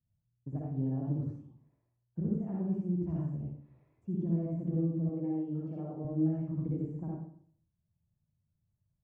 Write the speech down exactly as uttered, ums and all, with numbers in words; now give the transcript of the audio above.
Zabíjela dusí. Ruce a nohy se jí třásly. Cítila, jak se dolní polovina jejího těla uvolnila, jako kdyby se